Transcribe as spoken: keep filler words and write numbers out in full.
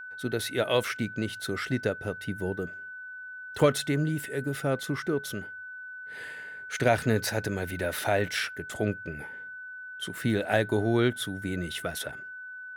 so dass ihr Aufstieg nicht zur Schlitterpartie wurde. Trotzdem lief er Gefahr zu stürzen. Strachnitz hatte mal wieder falsch getrunken. Zu viel Alkohol, zu wenig Wasser.